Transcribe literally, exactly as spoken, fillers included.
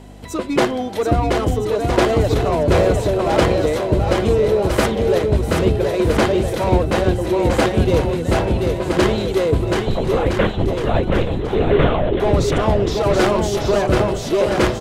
To be rude, but I don't want to let some ass call. Asshole, I be that. You don't want to see that. Make a hater face fall down the road. See that, see that, believe that. I'm like, I'm like, going strong, short, I'm strapped, I'm strapped.